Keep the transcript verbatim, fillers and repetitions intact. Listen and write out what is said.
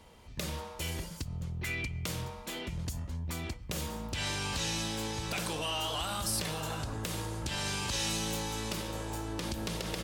Taková láska